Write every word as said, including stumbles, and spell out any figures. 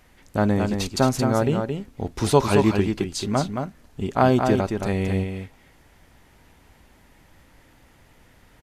나는, 나는 직장 생활이, 생활이 뭐 부서, 부서 관리도, 관리도 있겠지만, 있겠지만 이 아이들한테